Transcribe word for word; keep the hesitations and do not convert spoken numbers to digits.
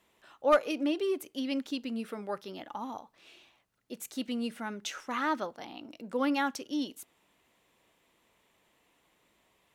Or it maybe it's even keeping you from working at all. It's keeping you from traveling, going out to eat.